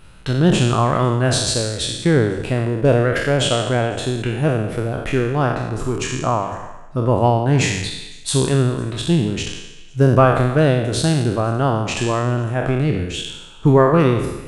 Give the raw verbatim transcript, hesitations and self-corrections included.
To mention our own necessary security, can we better express our gratitude to heaven for that pure light with which we are, above all nations, so eminently distinguished, than by conveying the same divine knowledge to our unhappy neighbors, who are waiting